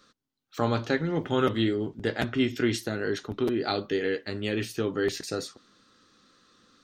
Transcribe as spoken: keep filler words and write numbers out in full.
From a technical point of view, the M P three standard is completely outdated and yet is still very successful.